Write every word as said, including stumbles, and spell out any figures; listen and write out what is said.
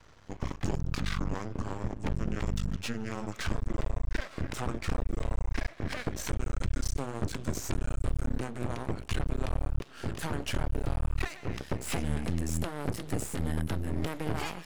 to Sri Lanka, Virginia to Virginia, I'm a traveler, time traveler. Center at the star to the center of the nebula, traveler, time traveler. Center at the star to the center of the nebula.